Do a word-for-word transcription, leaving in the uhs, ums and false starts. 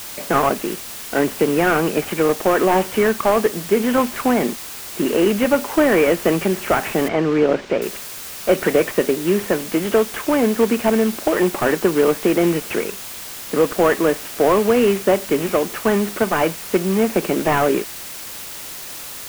Technology. Ernst and Young issued a report last year called Digital Twin, the Age of Aquarius in Construction and Real Estate. It predicts that the use of digital twins will become an important part of the real estate industry. The report lists four ways that digital twins provide significant value.